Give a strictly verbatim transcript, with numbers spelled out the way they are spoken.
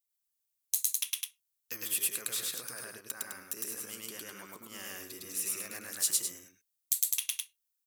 ebicweka bishatu ahari bitano teza migana makumi abiri zingana na kyenda.